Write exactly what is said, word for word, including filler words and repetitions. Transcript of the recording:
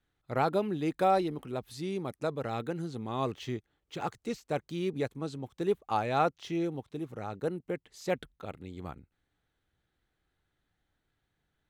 راگم لیکا، ییٚمیُک لفظی مطلب راگن ہٕنٛز مال چھِ، چھِ اکھ تژھ ترکیب یتھ منٛز مُختٔلِف آیات چھِ مُختٔلِف راگن پٮ۪ٹھ سیٹ کرنہٕ یِوان۔